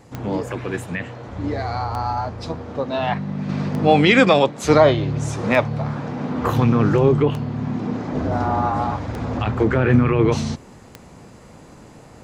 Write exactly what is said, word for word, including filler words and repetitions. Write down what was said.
もうそこですね。いやーちょっとねもう見るのも辛いですよね。やっぱこのロゴ、いやー憧れのロゴ。